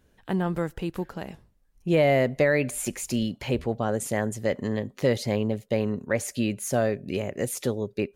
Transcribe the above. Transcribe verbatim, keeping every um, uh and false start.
a number of people, Claire. Yeah, buried sixty people by the sounds of it, and thirteen have been rescued. So, yeah, there's still a bit